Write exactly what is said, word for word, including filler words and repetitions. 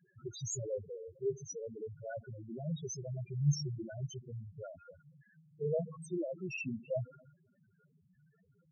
questi sarebbero, questi sarebbero le carte del bilancio, se la macchinista di bilancio cominciata. E la consigliata uscita